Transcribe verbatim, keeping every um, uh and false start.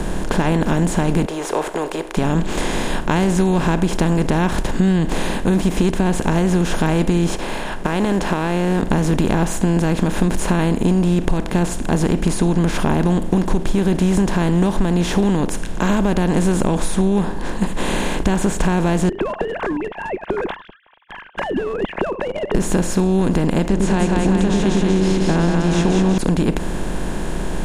kleinen Anzeige, die es oft nur gibt, ja. Also habe ich dann gedacht, hm, irgendwie fehlt was, also schreibe ich einen Teil, also die ersten, sage ich mal, fünf Zeilen in die Podcast, also Episodenbeschreibung und kopiere diesen Teil nochmal in die Shownotes. Aber dann ist es auch so, dass es teilweise ist das so, denn Apple zeigt unterschiedlich äh, die Shownotes und die Episoden